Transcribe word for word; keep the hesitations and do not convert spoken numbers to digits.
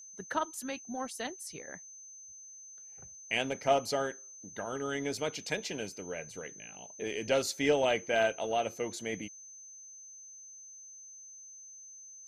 the Cubs make more sense here. And the Cubs aren't garnering as much attention as the Reds right now. It, it does feel like that a lot of folks may be